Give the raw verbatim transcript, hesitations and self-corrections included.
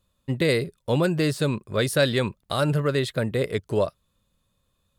అంటే ఒమన్ దేశం వైశాల్యం ఆంధ్రప్రదేశ్ కంటే ఎక్కువ.